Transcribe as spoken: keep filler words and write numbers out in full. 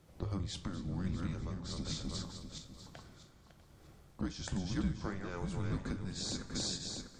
The Holy Spirit will really be amongst us. Gracious Lord, we do pray now as we look at this